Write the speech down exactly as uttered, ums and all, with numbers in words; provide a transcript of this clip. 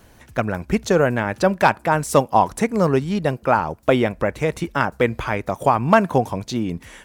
กำลังพิจารณาจำกัดการส่งออกเทคโนโลยีดังกล่าวไปยังประเทศที่อาจเป็นภัยต่อความมั่นคงของจีน